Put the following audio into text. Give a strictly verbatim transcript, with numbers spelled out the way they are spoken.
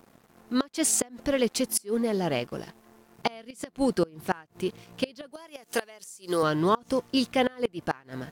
Ma c'è sempre l'eccezione alla regola. È risaputo, infatti, che i giaguari attraversino a nuoto il canale di Panama